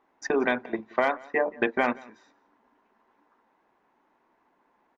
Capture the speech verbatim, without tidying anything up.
Durante la infancia de Frances.